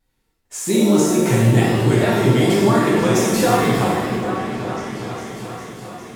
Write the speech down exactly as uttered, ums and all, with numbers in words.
Seamlessly connect with every major marketplace and shopping cart.